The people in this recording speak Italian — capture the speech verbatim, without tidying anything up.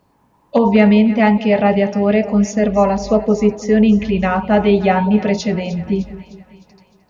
Ovviamente anche il radiatore conservò la sua posizione inclinata degli anni precedenti.